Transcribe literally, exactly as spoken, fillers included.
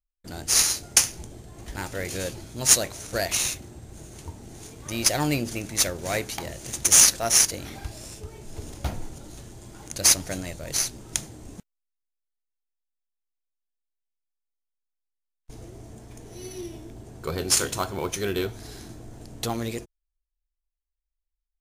Nice. Not very good. Looks like fresh. These, I don't even think these are ripe yet. It's disgusting. Just some friendly advice. Go ahead and start talking about what you're gonna do. Don't really get